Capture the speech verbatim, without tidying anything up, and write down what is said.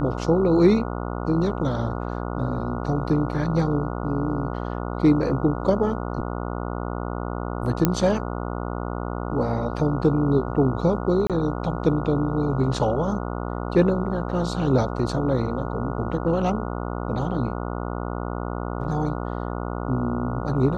Một số lưu ý, thứ nhất là uh, thông tin cá nhân khi mà em cung cấp á, và chính xác, và thông tin ngược trùng khớp với thông tin trên quyển sổ á, chứ nếu nó có sai lệch thì sau này nó cũng cũng rắc rối lắm. Và đó là gì thôi. Uhm, anh nghĩ đó